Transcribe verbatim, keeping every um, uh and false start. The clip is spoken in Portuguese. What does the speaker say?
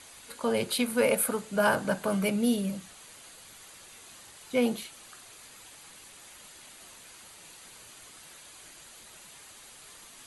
coletivo é fruto da, da pandemia? Gente,